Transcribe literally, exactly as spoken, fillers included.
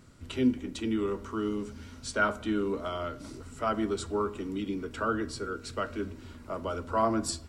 can continue to improve. Staff do uh, fabulous work in meeting the targets that are expected uh, by the province.